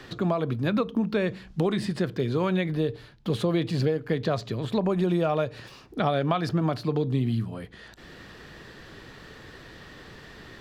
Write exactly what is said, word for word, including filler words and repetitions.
Mali byť nedotknuté, boli síce v tej zóne, kde to Sovieti z veľkej časti oslobodili, ale, ale mali sme mať slobodný vývoj.